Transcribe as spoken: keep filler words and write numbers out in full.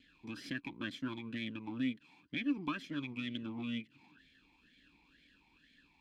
the second best running game in the league, maybe the best running game in the league.